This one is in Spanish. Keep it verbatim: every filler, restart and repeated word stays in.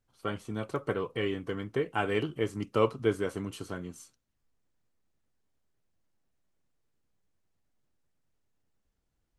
Frank Sinatra, pero evidentemente Adele es mi top desde hace muchos años.